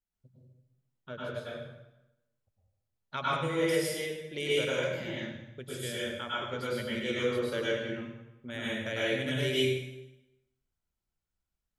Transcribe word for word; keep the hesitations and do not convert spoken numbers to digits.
अच्छा, आपने ऐसे प्ले कर रखे हैं कुछ? आपके पास मटेरियल हो उस आर्डिनो में? टाइप मैंने एक